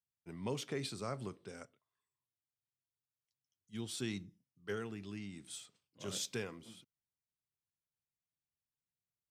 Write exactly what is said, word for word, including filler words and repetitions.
in most cases I've looked at, you'll see barely leaves, just right. stems.